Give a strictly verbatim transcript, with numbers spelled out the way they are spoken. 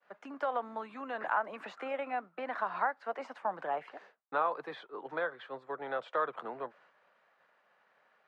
Tientallen miljoenen aan investeringen binnengeharkt. Wat is dat voor een bedrijfje? Nou, het is opmerkelijk, want het wordt nu naar het start-up genoemd.